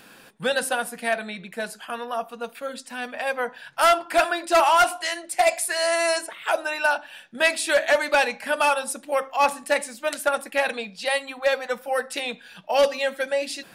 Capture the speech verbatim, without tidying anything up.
Renaissance Academy, because subhanAllah, for the first time ever, I'm coming to Austin, Texas. Alhamdulillah. Make sure everybody come out and support Austin, Texas Renaissance Academy, January the fourteenth. All the information